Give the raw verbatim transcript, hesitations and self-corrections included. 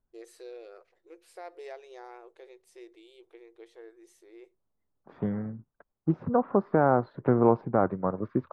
Pensa muito saber alinhar o que a gente seria, o que a gente gostaria de ser. Sim. E se não fosse a super velocidade, mano, você